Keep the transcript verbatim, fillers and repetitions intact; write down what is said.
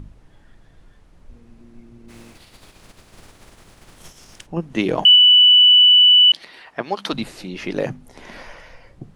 Oddio. È molto difficile.